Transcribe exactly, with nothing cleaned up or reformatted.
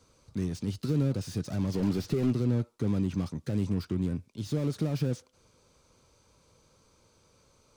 Nee, ist nicht drinne, das ist jetzt einmal so im System drinne, können wir nicht machen, kann ich nur stornieren. Ich so, alles klar, Chef.